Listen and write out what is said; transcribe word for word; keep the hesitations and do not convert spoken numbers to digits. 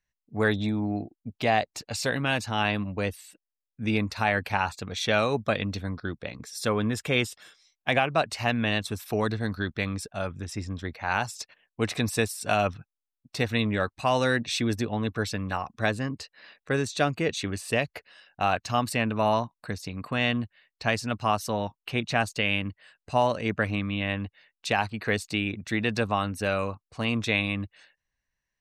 where you get a certain amount of time with the entire cast of a show, but in different groupings. So in this case, I got about ten minutes with four different groupings of the season three cast, which consists of Tiffany New York Pollard. She was the only person not present for this junket. She was sick. Uh, Tom Sandoval, Christine Quinn, Tyson Apostle, Kate Chastain, Paul Abrahamian, Jackie Christie, Drita Davanzo, Plain Jane,